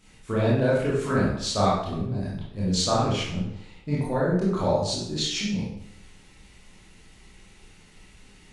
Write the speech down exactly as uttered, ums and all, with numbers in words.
Friend after friend stopped him and, in astonishment, inquired the cause of this change.